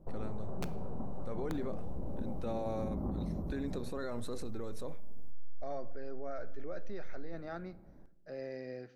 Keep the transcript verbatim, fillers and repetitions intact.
الكلام ده. طب قول لي بقى، انت قلت لي انت بتتفرج على مسلسل دلوقتي صح؟ اه ب- ودلوقتي حاليا يعني آه